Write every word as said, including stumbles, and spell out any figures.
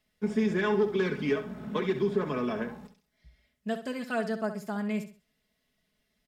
हैं उनको क्लियर किया और ये दूसरा मरहला है। दफ्तर ख़ारजा पाकिस्तान ने